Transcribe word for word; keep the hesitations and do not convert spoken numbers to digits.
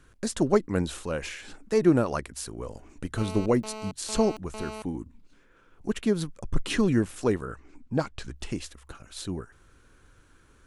As to white men's flesh, they do not like it so well, because the whites eat salt with their food, which gives a peculiar flavor, not to the taste of connoisseur.